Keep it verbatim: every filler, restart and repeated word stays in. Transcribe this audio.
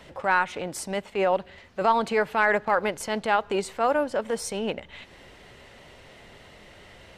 Crash in Smithfield. The volunteer fire department sent out these photos of the scene.